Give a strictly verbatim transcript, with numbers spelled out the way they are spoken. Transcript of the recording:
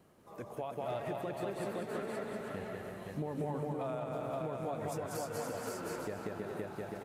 The quad, uh, hip flexors? Hip flexors? Yeah. More, more, more, uh, more quadriceps. Yeah, yeah, yeah, yeah, yeah.